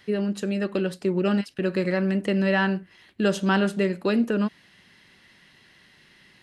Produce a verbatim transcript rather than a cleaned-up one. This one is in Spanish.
tenido mucho miedo con los tiburones, pero que realmente no eran los malos del cuento, ¿no?